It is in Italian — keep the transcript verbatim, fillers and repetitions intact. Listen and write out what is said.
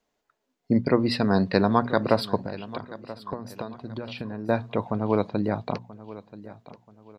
Improvvisamente la macabra scoperta: Constant giace nel letto con la gola tagliata.